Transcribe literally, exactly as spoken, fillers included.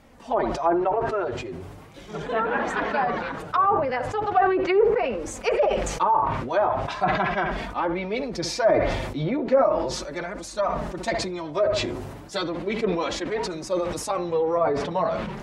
Point, I'm not a virgin. Are we? That's not the way we do things, is it? Ah, well, I've been meaning to say, you girls are going to have to start protecting your virtue so that we can worship it and so that the sun will rise tomorrow.